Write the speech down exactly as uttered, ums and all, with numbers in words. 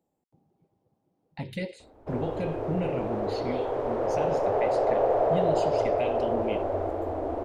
Aquests provoquen una revolució en les arts de pesca i en la societat del moment.